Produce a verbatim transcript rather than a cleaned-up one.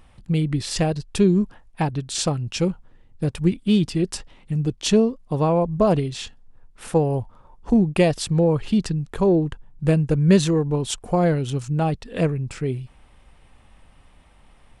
may be said too, added Sancho, that we eat it in the chill of our bodies, for who gets more heat and cold than the miserable squires of knight-errantry?